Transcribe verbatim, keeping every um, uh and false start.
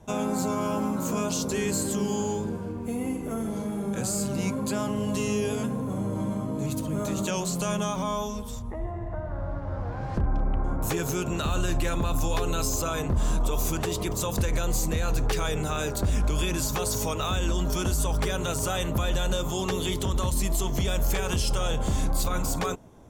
Langsam verstehst du, es liegt an dir, nichts bringt dich aus deiner Haut. Wir würden alle gern mal woanders sein, doch für dich gibt's auf der ganzen Erde keinen Halt. Du redest was von all und würdest auch gern da sein, weil deine Wohnung riecht und aussieht so wie ein Pferdestall. Zwangsmangel